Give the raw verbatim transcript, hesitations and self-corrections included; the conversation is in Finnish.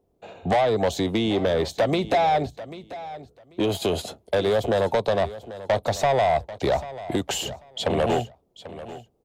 vaimosi viimeistä mitään. Just just. Eli jos meillä on kotona vaikka salaattia, yksi semmoinen